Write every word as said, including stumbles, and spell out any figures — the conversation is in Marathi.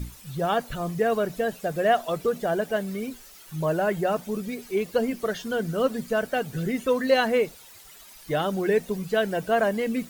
या थांब्यावरच्या सगळ्या ऑटो चालकांनी मला यापूर्वी एकही प्रश्न न विचारता घरी सोडले आहे. त्यामुळे तुमच्या नकाराने मी